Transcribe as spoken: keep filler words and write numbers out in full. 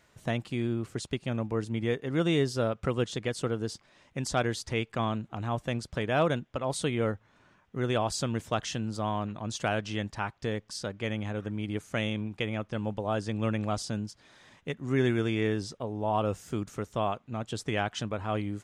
Thank you for speaking on No Borders Media. It really is a privilege to get sort of this insider's take on, on how things played out, and but also your really awesome reflections on, on strategy and tactics, uh, getting ahead of the media frame, getting out there, mobilizing, learning lessons. It really, really is a lot of food for thought, not just the action, but how you've